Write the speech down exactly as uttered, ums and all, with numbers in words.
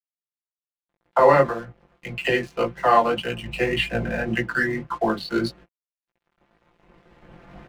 However, in case of college education and degree courses,